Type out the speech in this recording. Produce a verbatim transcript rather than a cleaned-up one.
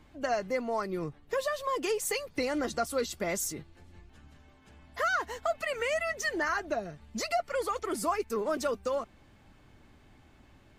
Da, demônio. Eu já esmaguei centenas da sua espécie. Ah, o primeiro de nada. Diga pros outros oito onde eu tô.